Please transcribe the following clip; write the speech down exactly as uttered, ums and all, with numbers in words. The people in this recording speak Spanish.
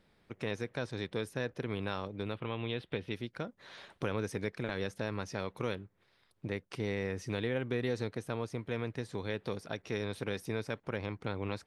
Porque en ese caso, si todo está determinado de una forma muy específica, podemos decir de que la vida está demasiado cruel. De que si no hay libre albedrío, sino que estamos simplemente sujetos a que nuestro destino sea, por ejemplo, en algunos